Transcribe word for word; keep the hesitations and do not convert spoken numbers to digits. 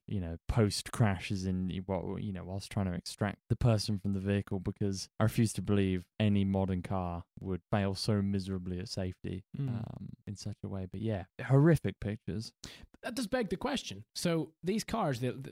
you know, post crashes in what, you know, whilst trying to extract the person from the vehicle, because I refuse to believe any modern car would fail so miserably at safety mm. um, in such a way. But yeah, horrific pictures. That does beg the question. So these cars, they,